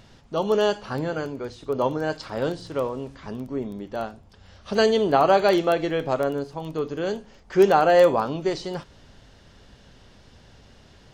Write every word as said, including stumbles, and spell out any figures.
너무나 당연한 것이고 너무나 자연스러운 간구입니다. 하나님 나라가 임하기를 바라는 성도들은 그 나라의 왕 대신